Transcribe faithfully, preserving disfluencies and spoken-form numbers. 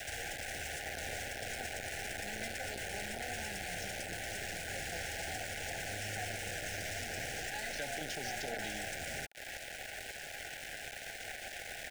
That beach was dirty.